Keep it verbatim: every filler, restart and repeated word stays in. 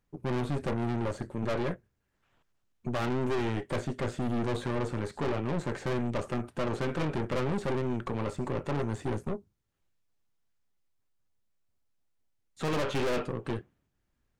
bueno, no sé si también en la secundaria, van de casi casi doce horas a la escuela, ¿no? O sea, que salen bastante tarde, o sea, entran temprano, salen como a las cinco de la tarde, me decías, ¿no? Solo bachillerato, ok.